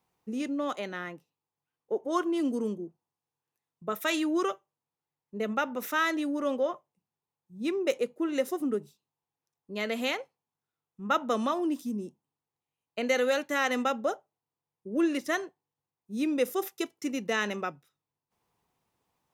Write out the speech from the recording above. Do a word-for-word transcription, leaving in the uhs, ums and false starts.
liirno e naange o ɓorni nguru ngu ba fayi wuro nde mbabba faandi wuro ngo yimɓe e kulle fof ndogi nyande heen mbabba mawnikini e nder weltaare mbabba wulli tan yimɓe fof keɓtidi daane mbabba